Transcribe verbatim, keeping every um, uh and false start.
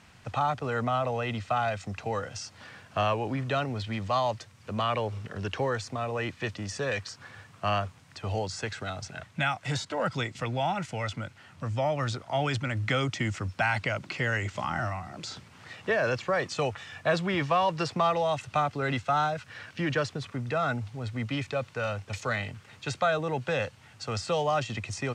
the popular Model eighty-five from Taurus. Uh, what we've done was we evolved the model, or the Taurus Model eight fifty-six, uh, to hold six rounds now. Now, historically, for law enforcement, revolvers have always been a go-to for backup carry firearms. Yeah, that's right. So as we evolved this model off the popular eighty-five, a few adjustments we've done was we beefed up the, the frame just by a little bit, so it still allows you to conceal